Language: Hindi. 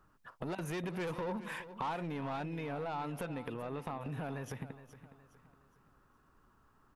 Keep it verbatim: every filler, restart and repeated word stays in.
मतलब जिद पे हो, हार नहीं माननी, वाला आंसर निकलवा लो सामने वाले से।